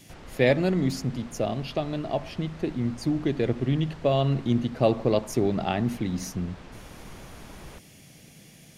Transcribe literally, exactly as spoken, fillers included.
Ferner müssen die Zahnstangenabschnitte im Zuge der Brünigbahn in die Kalkulation einfließen.